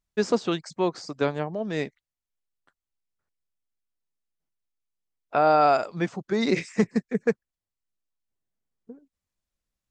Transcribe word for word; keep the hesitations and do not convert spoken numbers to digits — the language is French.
fait ça sur Xbox dernièrement, mais euh, mais faut payer.